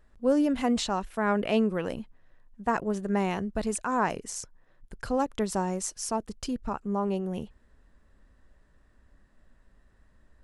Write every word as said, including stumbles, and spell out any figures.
William Henshaw frowned angrily. That was the man, but his eyes, the collector's eyes, sought the teapot longingly.